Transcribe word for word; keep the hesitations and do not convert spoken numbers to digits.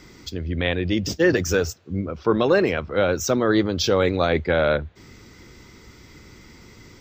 of humanity did exist for millennia. Uh, some are even showing like uh,